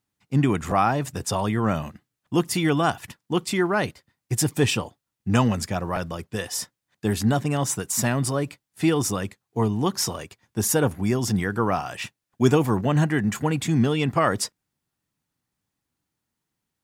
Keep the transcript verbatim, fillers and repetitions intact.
into a drive that's all your own. Look to your left. Look to your right. It's official. No one's got a ride like this. There's nothing else that sounds like, feels like, or looks like the set of wheels in your garage. With over one hundred twenty-two million parts,